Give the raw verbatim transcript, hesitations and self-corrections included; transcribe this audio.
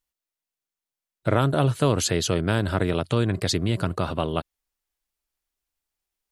Rand al'Thor seisoi mäenharjalla toinen käsi miekan kahvalla